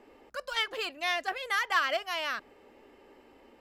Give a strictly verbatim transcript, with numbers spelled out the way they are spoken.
ก็ตัวเองผิดไงจะพี่น้าด่าได้ไงอ่ะ